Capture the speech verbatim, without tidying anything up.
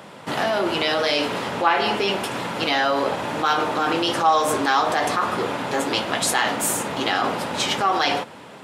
Oh, you know, like, why do you think, you know, Mom, Mommy Me calls Naota Taku? Doesn't make much sense, you know? She should call him, like,